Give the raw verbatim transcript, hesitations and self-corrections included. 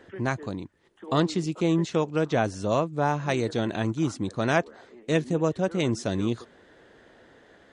نکنیم. آن چیزی که این شغل را جذاب و هیجان انگیز می کند ارتباطات انسانی